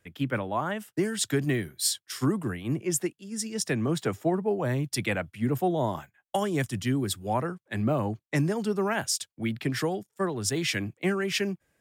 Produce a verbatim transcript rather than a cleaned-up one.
To keep it alive, there's good news. TruGreen is the easiest and most affordable way to get a beautiful lawn. All you have to do is water and mow, and they'll do the rest. Weed control, fertilization, aeration,